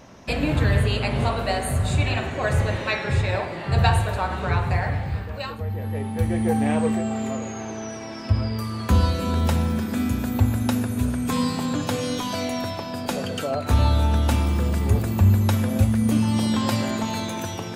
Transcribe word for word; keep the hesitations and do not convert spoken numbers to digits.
In New Jersey at Club Abyss, shooting, of course, with Hyper Shoe, the best photographer out there. We also okay, good, good, good. Now look at